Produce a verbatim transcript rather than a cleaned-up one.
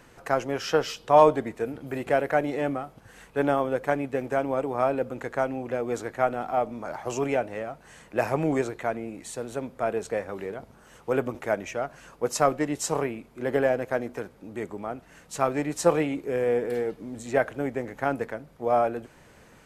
کاژمێر شەش تاو دەبیتن بریکارەکانی ئێمە لە ناوەندەکانی دەنگدان واروها لە بنکەکان و لە وێزگەکانە حزوریان هەیە لە هەموو وێزەکانی سەرجەم پارێزگای هەولێرە و لە بنکانیشە و چاودێری چڕی لەگەلایەنەکانی تر بێگومان چاودێری چڕی زیاکردنەوەی دەنگەکان دەکەن و